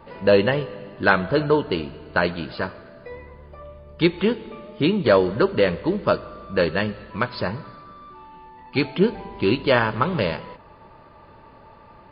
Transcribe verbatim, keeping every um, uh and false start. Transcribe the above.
đời nay làm thân nô tỳ tại vì sao? Kiếp trước hiến dầu đốt đèn cúng Phật, đời nay mắt sáng. Kiếp trước chửi cha mắng mẹ,